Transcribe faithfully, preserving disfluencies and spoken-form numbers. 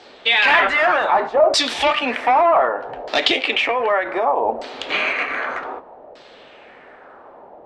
Yeah. God damn it! I jumped too fucking far. I can't control where I go.